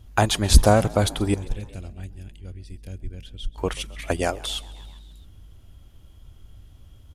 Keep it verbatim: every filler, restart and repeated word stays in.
Anys més tard va estudiar dret a Alemanya i va visitar diverses corts reials.